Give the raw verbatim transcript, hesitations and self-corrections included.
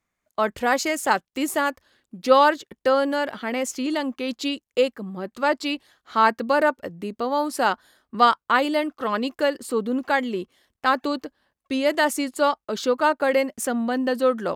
अठराशें सात्तिसांत George Turner हाणें श्रीलंकेची एक म्हत्वाची हातबरप दीपवंसा, वा आयलंड क्रॉनिकल, सोदून काडली, तातूंत पियदासीचो अशोकाकडेन संबंद जोडलो.